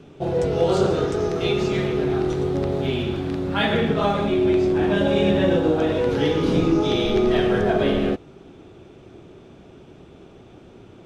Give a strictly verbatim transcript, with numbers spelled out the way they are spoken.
Most of the things here you can have a hybrid photography which I'm not really that of the pilot drinking game ever have I ever.